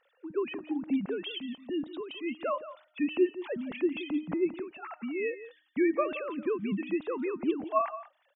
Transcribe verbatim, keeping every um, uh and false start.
都是附地的十四所学校，只是排名顺序略有差别，因为报上有名的学校没有变化。